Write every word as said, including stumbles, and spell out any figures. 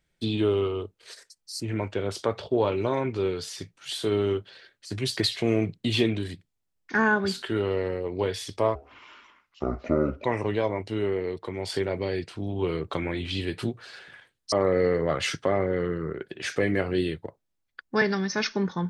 Si, euh, si je m'intéresse pas trop à l'Inde, c'est plus, euh, c'est plus question hygiène de vie. Ah Parce oui. que, euh, ouais, c'est pas. Quand je regarde un peu euh, comment c'est là-bas et tout, euh, comment ils vivent et tout, euh, voilà, je suis pas, euh, je suis pas émerveillé, quoi. Ouais, non, mais ça, je comprends.